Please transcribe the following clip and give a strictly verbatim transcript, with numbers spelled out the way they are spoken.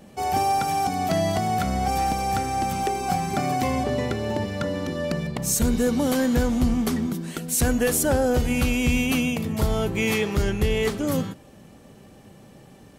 සඳමනම් සඳසවි මාගේ මනේ දුක්